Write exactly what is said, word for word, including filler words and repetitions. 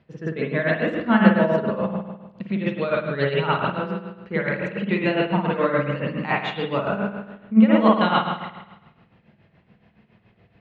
just as big hair. It's kind of possible if you just work really hard on those periods. If you do the Pomodoro method and actually work, you can get a lot done.